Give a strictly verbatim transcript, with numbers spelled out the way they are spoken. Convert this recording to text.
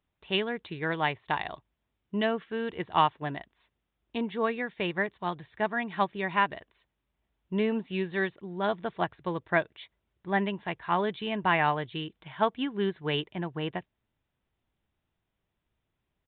tailored to your lifestyle. No food is off limits. Enjoy your favorites while discovering healthier habits. Noom's users love the flexible approach, blending psychology and biology to help you lose weight in a way that